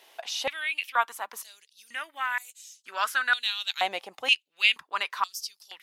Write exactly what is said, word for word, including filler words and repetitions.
shivering throughout this episode. You know why. You also know now that I'm a complete wimp when it comes to cold